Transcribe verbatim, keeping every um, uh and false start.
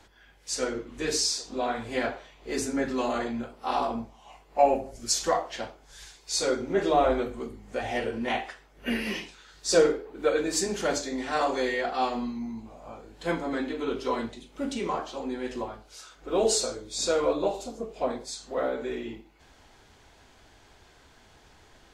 So this line here is the midline um, of the structure. So the midline of the head and neck. So the, it's interesting how the um, uh, temporomandibular joint is pretty much on the midline. But also, so a lot of the points where the